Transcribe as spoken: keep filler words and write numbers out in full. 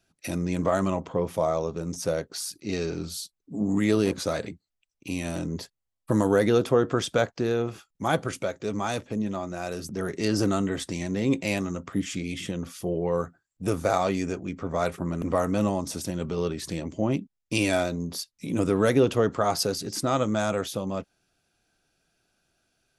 and the environmental profile of insects is really exciting. And from a regulatory perspective, my perspective, my opinion on that is there is an understanding and an appreciation for the value that we provide from an environmental and sustainability standpoint. And, you know, the regulatory process, it's not a matter so much